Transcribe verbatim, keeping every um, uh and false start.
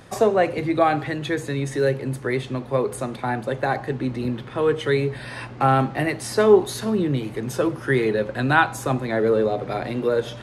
Also, like, if you go on Pinterest and you see like inspirational quotes, sometimes like that could be deemed poetry. Um, and it's so, so unique and so creative. And that's something I really love about English.